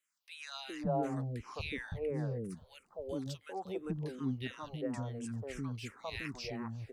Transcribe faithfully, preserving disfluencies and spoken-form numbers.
be uh, prepared for what ultimately would come down in terms of Trump's reaction